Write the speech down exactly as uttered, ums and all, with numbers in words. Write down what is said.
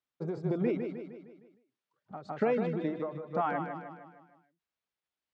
this belief, a strange belief of the time,